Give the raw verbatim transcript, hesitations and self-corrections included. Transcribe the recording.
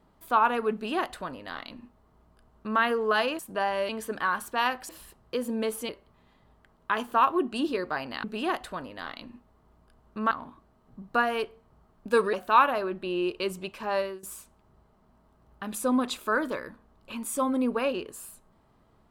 thought I would be at twenty-nine. My life, that in some aspects, is missing. I thought would be here by now, be at twenty-nine. My, but the reason I thought I would be is because I'm so much further in so many ways.